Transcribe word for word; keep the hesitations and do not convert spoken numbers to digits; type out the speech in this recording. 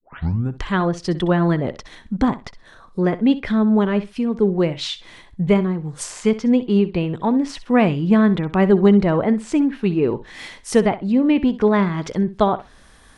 a palace to dwell in it. But let me come when I feel the wish. Then I will sit in the evening on the spray yonder by the window and sing for you, so that you may be glad and thought